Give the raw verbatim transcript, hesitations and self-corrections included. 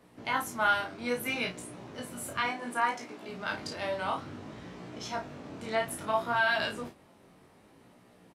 Erstmal, wie ihr seht, ist es eine Seite geblieben aktuell noch. Ich habe die letzte Woche so